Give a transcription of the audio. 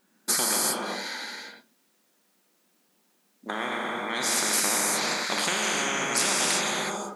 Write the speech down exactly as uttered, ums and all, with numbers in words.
Bah, ouais, c'est ça. Après, euh, dire